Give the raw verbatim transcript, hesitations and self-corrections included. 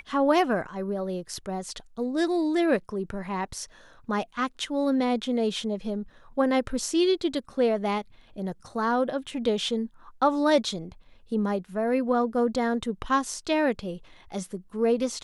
However, I really expressed, a little lyrically perhaps, my actual imagination of him when I proceeded to declare that, in a cloud of tradition, of legend, he might very well go down to posterity as the greatest